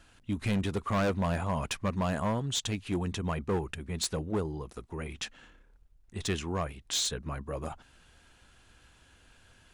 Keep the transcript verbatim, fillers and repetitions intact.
You came to the cry of my heart, but my arms take you into my boat against the will of the great. It is right, said my brother.